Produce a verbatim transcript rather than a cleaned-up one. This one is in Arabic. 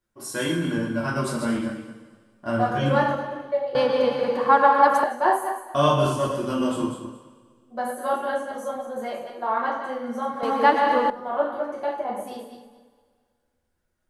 تسعين لحاجة و70. أنا طب بتكلم. دلوقتي بتعمل ايه؟ بتحرك نفسك بس؟ اه بالظبط، ده اللي أقصده. بس برضه لازم نظام غذائي، لو عملت نظام كلت واضطريت رحت كلت هتزيد.